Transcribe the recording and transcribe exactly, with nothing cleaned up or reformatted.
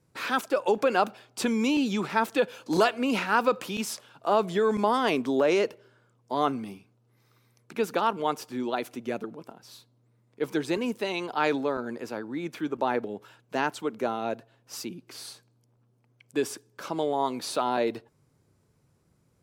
have to open up to me. You have to let me have a piece of your mind. Lay it on me. Because God wants to do life together with us. If there's anything I learn as I read through the Bible, that's what God seeks. This come alongside